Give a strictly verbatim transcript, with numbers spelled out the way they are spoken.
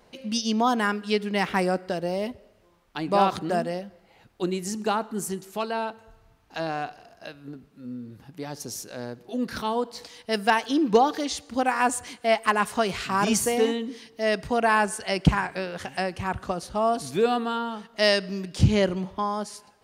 بی ایمانم یه دونه حیات داره، باغ داره. Und in diesem Garten sind voller äh, wie heißt das, äh, Unkraut. و این باغش پر از علف‌های هرزه، پر از کرکاس هاست، Würmer, کرم هاست.